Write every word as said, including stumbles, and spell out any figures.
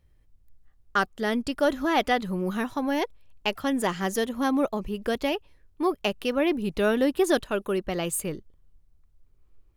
আটলাণ্টিকত হোৱা এটা ধুমুহাৰ সময়ত এখন জাহাজত হোৱা মোৰ অভিজ্ঞতাই মোক একেবাৰে ভিতৰলৈকে জঠৰ কৰি পেলাইছিল!